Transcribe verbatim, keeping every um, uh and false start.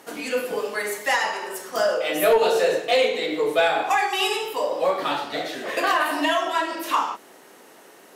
beautiful and wears fabulous clothes. And no one says anything profound or meaningful or contradictory because no one talks.